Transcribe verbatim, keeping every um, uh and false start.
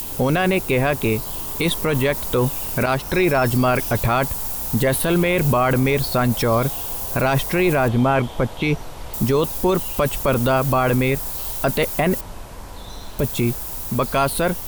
ਉਹਨਾਂ ਨੇ ਕਿਹਾ ਕਿ ਇਸ ਪ੍ਰੋਜੈਕਟ ਤੋਂ ਰਾਸ਼ਟਰੀ ਰਾਜਮਾਰਗ ਅਠਾਹਠ, ਜੈਸਲਮੇਰ ਬਾੜਮੇਰ ਸਾਂਚੌਰ, ਰਾਸ਼ਟਰੀ ਰਾਜਮਾਰਗ ਪੱਚੀ, ਜੋਧਪੁਰ ਪਚਪਰਦਾ ਬਾੜਮੇਰ ਅਤੇ ਐਨ ਪੱਚੀ ਬਕਾਸਰ